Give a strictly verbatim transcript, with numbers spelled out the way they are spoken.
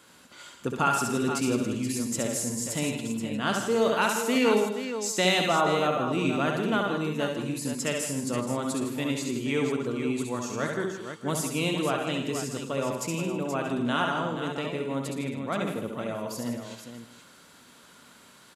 the possibility of the Houston Texans tanking. And I still, I still stand by what I believe. I do not believe that the Houston Texans are going to finish the year with the league's worst record. Once again, do I think this is a playoff team? No, I do not. I don't even think they're going to be in the running for the playoffs. And